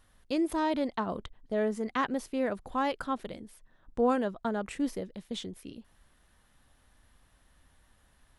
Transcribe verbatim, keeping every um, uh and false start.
Inside and out, there is an atmosphere of quiet confidence, born of unobtrusive efficiency.